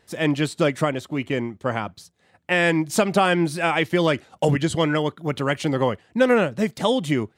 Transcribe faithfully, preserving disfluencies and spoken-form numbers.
and just like trying to squeak in, perhaps. And sometimes uh, I feel like, oh, we just want to know what, what direction they're going. No, no, no. They've told you